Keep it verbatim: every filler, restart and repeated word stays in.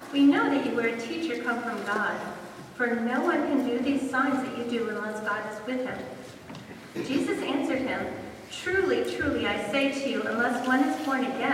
We know that you are a teacher come from God, for no one can do these signs that you do unless God is with him. Jesus answered him, "Truly, truly, I say to you, unless one is born again,